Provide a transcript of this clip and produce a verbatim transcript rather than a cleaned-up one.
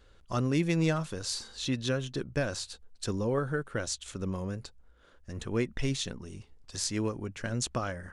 On leaving the office, she judged it best to lower her crest for the moment and to wait patiently to see what would transpire.